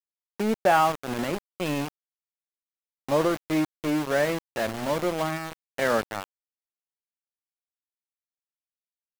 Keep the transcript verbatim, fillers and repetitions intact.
two thousand eighteen MotoGP race at Motorland Aragon.